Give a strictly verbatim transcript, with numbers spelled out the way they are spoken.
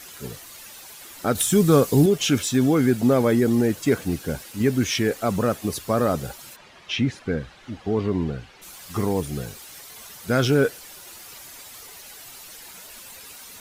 Отсюда лучше всего видна военная техника, едущая обратно с парада. Чистая, ухоженная, грозная. Даже